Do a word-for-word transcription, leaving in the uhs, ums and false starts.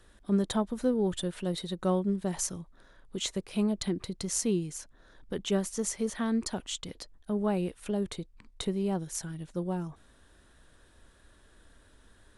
On the top of the water floated a golden vessel, which the king attempted to seize, but just as his hand touched it, away it floated to the other side of the well.